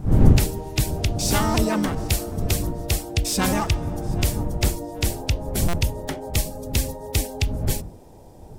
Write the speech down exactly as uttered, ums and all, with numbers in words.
Shaya man, Shaya.